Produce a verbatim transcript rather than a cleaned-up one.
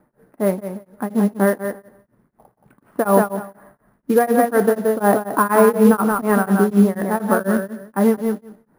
Okay, I can start. So, you guys have heard this, but I did not plan on being here ever. I didn't